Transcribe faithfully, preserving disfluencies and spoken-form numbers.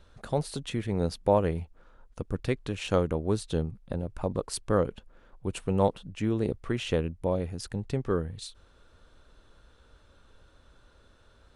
Constituting this body, the Protector showed a wisdom and a public spirit which were not duly appreciated by his contemporaries.